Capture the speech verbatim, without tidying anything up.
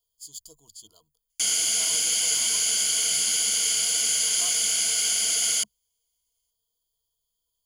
চেষ্টা করছিলাম।